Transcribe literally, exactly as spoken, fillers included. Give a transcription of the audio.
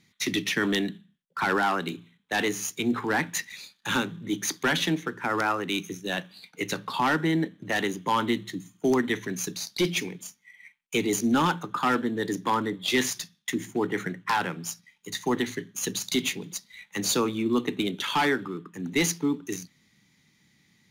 to determine chirality. That is incorrect. Uh, the expression for chirality is that it's a carbon that is bonded to four different substituents. It is not a carbon that is bonded just to four different atoms. It's four different substituents. And so you look at the entire group, and this group is